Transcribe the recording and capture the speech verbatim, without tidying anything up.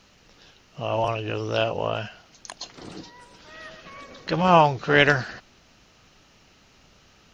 Oh, I want to go that way. Come on, critter.